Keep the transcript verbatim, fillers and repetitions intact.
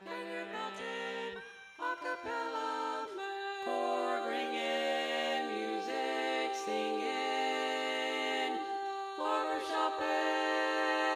Vineyard Mountain Acapella Man. For bringing music, singing, barber shopping.